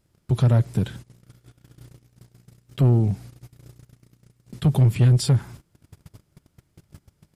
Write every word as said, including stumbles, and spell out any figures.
tu carácter, tu, tu confianza,